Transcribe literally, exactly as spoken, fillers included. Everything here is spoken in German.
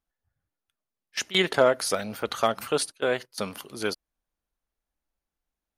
Spieltag seinen Vertrag fristgerecht zum Saisonende